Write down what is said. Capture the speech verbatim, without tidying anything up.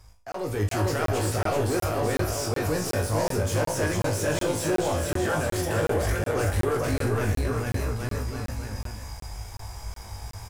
Elevate your travel style with Quintessence Hall, the jet setting essential tools for your next getaway, like European